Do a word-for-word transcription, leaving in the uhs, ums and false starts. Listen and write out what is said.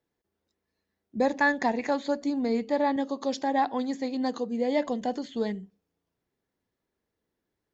Bertan Karrika auzotik Mediterraneoko kostara oinez egindako bidaia kontatu zuen.